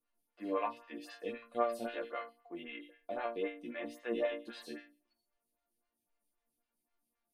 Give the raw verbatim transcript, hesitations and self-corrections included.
Teolahtis F K sarjaga, kui ära peeti meeste jälitussõit.